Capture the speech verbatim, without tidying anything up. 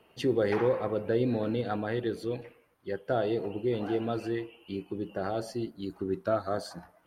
icyubahiro abadayimoni amaherezo yataye ubwenge maze yikubita hasi yikubita hasi